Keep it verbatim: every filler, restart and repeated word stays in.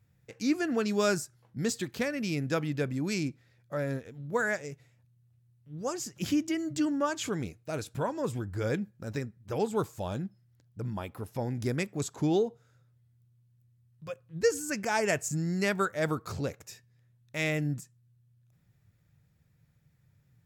even when he was Mister Kennedy in W W E, uh, where was he didn't do much for me. Thought his promos were good. I think those were fun. The microphone gimmick was cool. But this is a guy that's never, ever clicked. And